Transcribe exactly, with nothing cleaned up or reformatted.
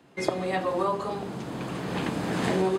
When we have a welcome and when